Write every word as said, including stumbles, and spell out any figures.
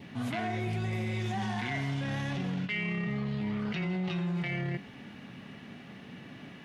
vaguely laughing.